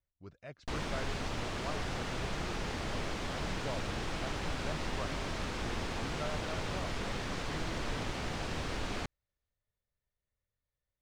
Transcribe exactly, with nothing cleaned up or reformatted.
with expert guidance and life